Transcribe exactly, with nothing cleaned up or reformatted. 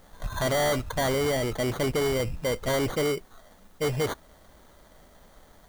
Harad Kali and consulting with the council in his